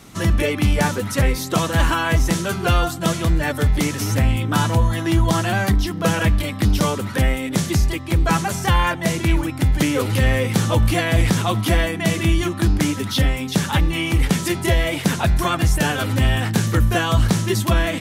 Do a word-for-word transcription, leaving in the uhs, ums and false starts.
Baby, I have a taste, all the highs and the lows. No, you'll never be the same. I don't really wanna hurt you, but I can't control the pain. If you're sticking by my side, maybe we could be okay. Okay, okay, maybe you could be the change I need today. I promise that I've never felt this way